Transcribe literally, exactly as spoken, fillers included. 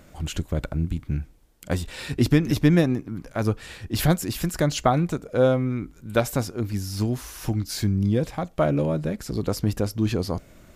auch ein Stück weit anbieten. Ich, ich bin, ich bin mir, also ich fand's, ich finde es ganz spannend, ähm, dass das irgendwie so funktioniert hat bei Lower Decks, also dass mich das durchaus auch